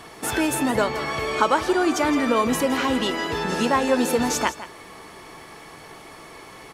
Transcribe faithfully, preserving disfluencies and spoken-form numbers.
スペースなど幅広いジャンルのお店が入り、にぎわいを見せました。